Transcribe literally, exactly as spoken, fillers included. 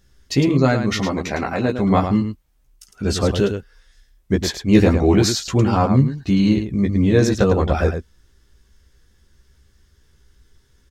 Themen sein, wo schon mal eine kleine Einleitung machen, weil wir es heute mit Miriam Gohlis zu tun haben, die mit mir sich darüber unterhalten.